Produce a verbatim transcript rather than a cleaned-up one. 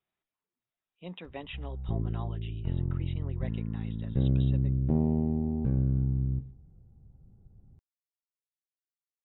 Interventional pulmonology is increasingly recognized as a specific